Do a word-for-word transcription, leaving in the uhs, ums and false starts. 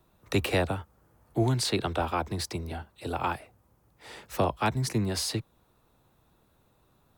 Det kan der, uanset om der er retningslinjer eller ej. For retningslinjer sikrer